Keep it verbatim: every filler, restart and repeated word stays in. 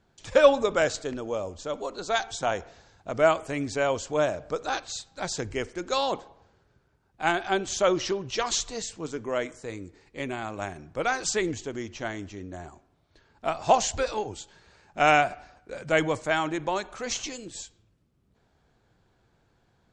Still the best in the world. So what does that say about things elsewhere? But that's that's a gift of God. And, and social justice was a great thing in our land. But that seems to be changing now. Uh, hospitals, uh, they were founded by Christians.